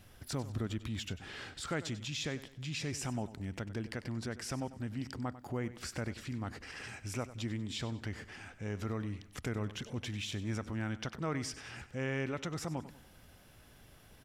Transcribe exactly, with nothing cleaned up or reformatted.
Co w brodzie piszczy? Słuchajcie, dzisiaj, dzisiaj samotnie, tak delikatnie mówiąc, jak samotny wilk McQuaid w starych filmach z lat dziewięćdziesiątych w roli, w tej roli oczywiście niezapomniany Chuck Norris. Dlaczego samotnie?